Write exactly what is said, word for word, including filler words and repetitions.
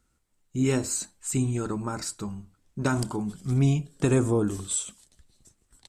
Jes, sinjoro Marston, dankon, mi tre volus.